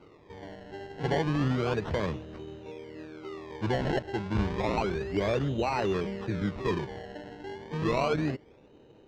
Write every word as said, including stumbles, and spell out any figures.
Whatever you want to claim. You don't have to be wired. You're already wired to be critical. You're already